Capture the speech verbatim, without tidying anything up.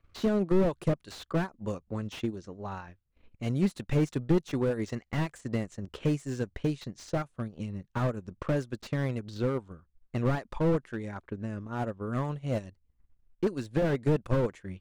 This young girl kept a scrapbook when she was alive, and used to paste obituaries and accidents and cases of patient suffering in it out of the Presbyterian Observer, and write poetry after them out of her own head. It was very good poetry,